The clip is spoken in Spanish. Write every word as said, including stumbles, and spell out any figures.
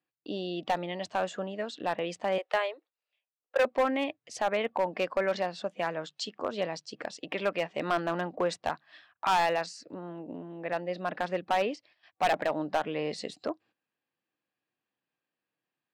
y también en Estados Unidos, la revista The Time propone saber con qué color se asocia a los chicos y a las chicas. ¿Y qué es lo que hace? Manda una encuesta a las mmm, grandes marcas del país para preguntarles esto.